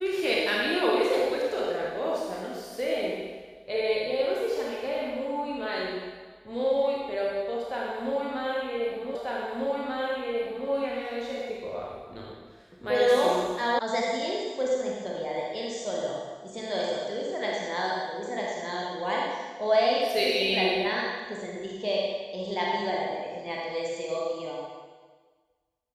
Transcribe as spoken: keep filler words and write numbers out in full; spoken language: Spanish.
Yo dije, amigo, hubieses puesto otra cosa, no sé. Eh, y además ella me cae muy mal. Muy, pero posta muy mal, y eres posta muy mal, y eres muy amigo de ella, es tipo, ay, no. Malísimo. Pero, o sea, si él fuese una historia de él solo diciendo eso, ¿te hubiese reaccionado, te hubiese reaccionado igual? ¿O él, sí, en realidad, te sentís que es la piba la que te genera tu deseo, obvio?